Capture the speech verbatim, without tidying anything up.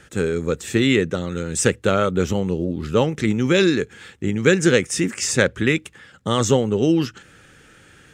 euh, votre fille est dans un secteur de zone rouge. Donc, les nouvelles, les nouvelles directives qui s'appliquent en zone rouge